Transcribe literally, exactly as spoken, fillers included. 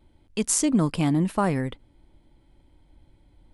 Its signal cannon fired.